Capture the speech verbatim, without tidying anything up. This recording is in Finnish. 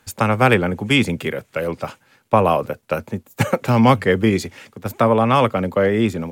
Sitten aina välillä niin kuin biisinkirjoittajilta palautetta, että tämä on makea biisi. Kun tässä tavallaan alkaa, niin kuin ei iisinä,